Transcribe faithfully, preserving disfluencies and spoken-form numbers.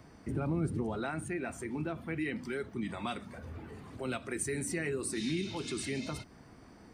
Registramos nuestro balance de la segunda Feria de Empleo de Cundinamarca, con la presencia de doce mil ochocientas